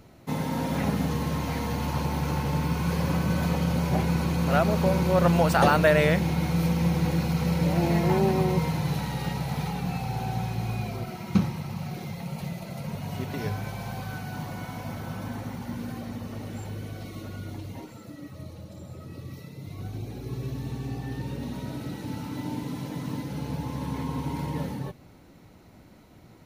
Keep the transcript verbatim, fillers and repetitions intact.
Kenapa kok remuk sak lantai nih? Gitu ya.